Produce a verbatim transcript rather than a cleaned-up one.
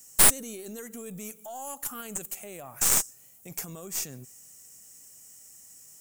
city, and there would be all kinds of chaos and commotion.